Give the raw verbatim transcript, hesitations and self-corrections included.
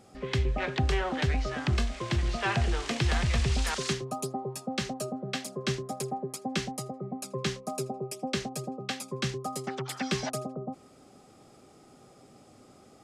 You have to build every sound. And to start to build these sound, you have to stop.